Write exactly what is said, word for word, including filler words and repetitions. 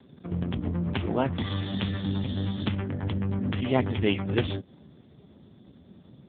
Select, deactivate this